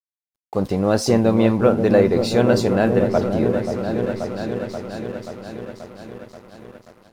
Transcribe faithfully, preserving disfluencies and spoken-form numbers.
Continúa siendo miembro de la Dirección Nacional del partido.